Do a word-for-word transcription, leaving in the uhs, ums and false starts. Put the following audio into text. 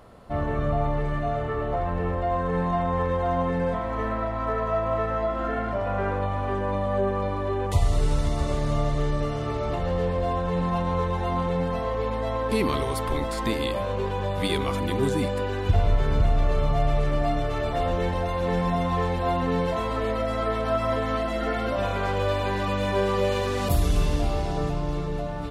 emalos punkt de. Wir machen die Musik.